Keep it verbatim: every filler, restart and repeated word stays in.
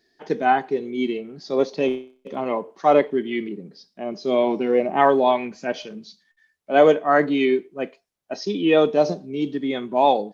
to back in meetings. So let's take, I don't know, product review meetings. And so they're in hour long sessions. But I would argue like a C E O doesn't need to be involved